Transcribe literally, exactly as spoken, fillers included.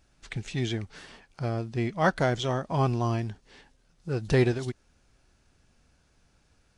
confuse you. Uh, the archives are online, the data that we